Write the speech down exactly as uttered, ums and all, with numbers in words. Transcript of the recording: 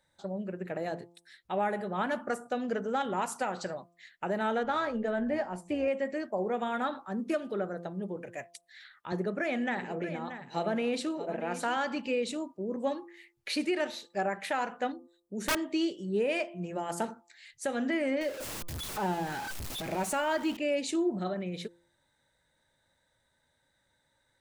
ஆசிரமம்ங்கிறது கிடையாது. அவளுக்கு வானப்பிரஸ்தம்ங்கிறது தான் லாஸ்ட் ஆசிரமம். அதனாலதான் இங்க வந்து அஸ்தி ஏதது பௌரவானாம் அந்தியம் குலவிரதம்னு போட்டிருக்காரு. அதுக்கப்புறம் என்ன அப்படின்னா, பவனேஷு ரசாதிகேஷு பூர்வம் க்ஷிதி ரக்ஷார்த்தம் உஷந்தி ஏ நிவாசம். சோ வந்து அஹ் ரசாதிகேஷு பவனேஷு